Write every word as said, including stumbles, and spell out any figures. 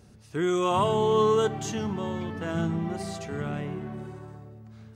Through all the tumult and the strife,